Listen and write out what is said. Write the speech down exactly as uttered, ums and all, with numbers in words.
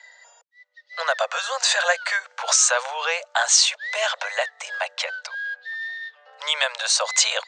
On n'a pas besoin de faire la queue pour savourer un superbe latte macchiato. Ni même de sortir